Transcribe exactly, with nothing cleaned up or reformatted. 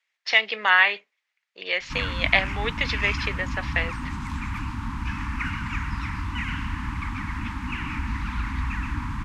Chiang Mai. E assim, é muito divertida essa festa.